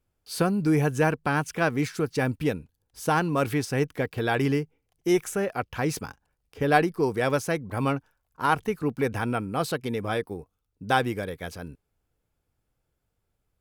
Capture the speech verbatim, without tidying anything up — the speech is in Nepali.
सन् दुई हजार पाँचका विश्व च्याम्पियनसान मर्फीसहितका खेलाडीले एक सय अट्ठाइसमा खेलाडीको व्यावसायिक भ्रमण आर्थिक रूपले धान्न नसकिने भएको दावी गरेका छन्।